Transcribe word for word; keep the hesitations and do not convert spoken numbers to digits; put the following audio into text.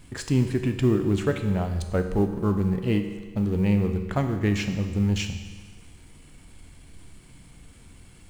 In sixteen fifty-two it was recognized by Pope Urban the eighth under the name of the Congregation of the Mission.